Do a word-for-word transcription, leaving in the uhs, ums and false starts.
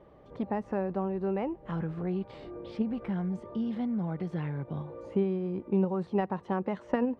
qui passe dans le domaine. Out of reach, she becomes even more desirable. C'est une rose qui n'appartient à personne.